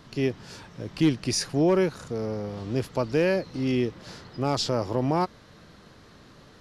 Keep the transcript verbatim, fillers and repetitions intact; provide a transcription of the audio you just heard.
Кількість хворих не впаде і наша громада